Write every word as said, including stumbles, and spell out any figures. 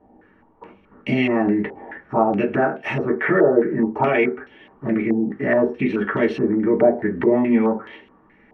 And uh, that that has occurred in type. And we can, as Jesus Christ said, we can go back to Daniel